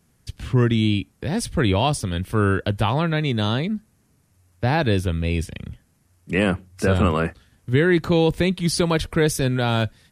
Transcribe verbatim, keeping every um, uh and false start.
It's pretty. That's pretty awesome. And for a dollar ninety-nine, that is amazing. Yeah, definitely. So, very cool. Thank you so much, Chris. And uh,